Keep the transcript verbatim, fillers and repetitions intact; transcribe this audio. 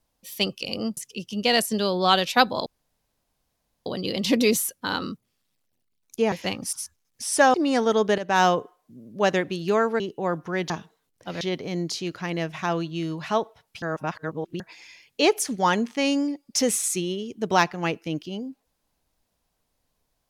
thinking. It can get us into a lot of trouble when you introduce um, yeah. things. So tell me a little bit about whether it be your or Bridget it into kind of how you help people. It's one thing to see the black and white thinking